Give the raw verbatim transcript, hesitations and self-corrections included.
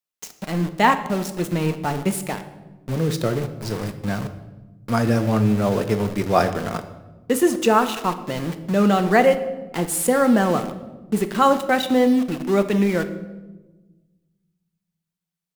And that post was made by this guy. When are we starting? Is it like now? My dad wanted to know like if it would be live or not. This is Josh Hoffman, known on Reddit as Caramello. He's a college freshman who grew up in New York.